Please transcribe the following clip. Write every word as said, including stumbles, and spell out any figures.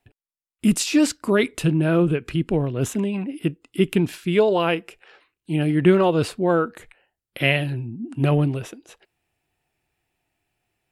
it's just great to know that people are listening. It it can feel like, you know, you're doing all this work and no one listens.